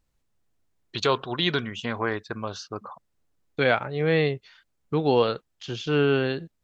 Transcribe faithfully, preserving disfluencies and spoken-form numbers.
比较独立的女性会这么思考。对啊，因为如果只是